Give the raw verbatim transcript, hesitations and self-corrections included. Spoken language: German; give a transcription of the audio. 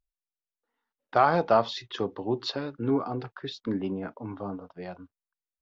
Daher darf sie zur Brutzeit nur an der Küstenlinie umwandert werden.